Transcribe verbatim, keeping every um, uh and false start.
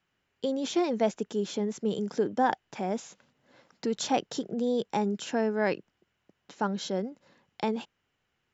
Initial investigations may include blood tests to check kidney and thyroid function and